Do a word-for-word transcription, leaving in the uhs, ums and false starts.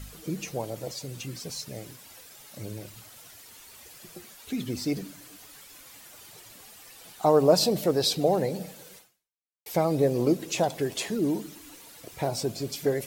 each one of us in Jesus' name. Amen. Please be seated. Our lesson for this morning, found in Luke chapter two, a passage that's very